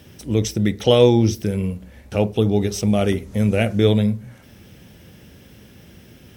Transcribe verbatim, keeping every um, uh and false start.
looks to be closed, and hopefully we'll get somebody in that building.